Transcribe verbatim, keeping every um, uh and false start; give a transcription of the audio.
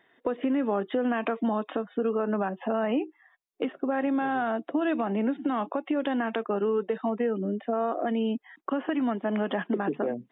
पछि नै भर्चुअल नाटक महोत्सव सुरु गर्नु भएको छ है। यसको बारेमा थोरै भनिदिनुस् न, कतिवटा नाटकहरू देखाउँदै हुनुहुन्छ अनि कसरी मञ्चन गरिराख्नु भएको छ?